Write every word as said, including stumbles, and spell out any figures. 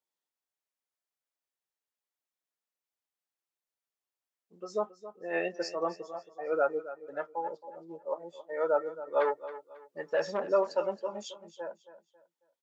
بالضبط، آآ أنت استخدمته صح هيعود عليك بنفعه، استخدمته وِحِش هيعود عليك بضرره. أنت أساسًا لو استخدمته وِحِش أنت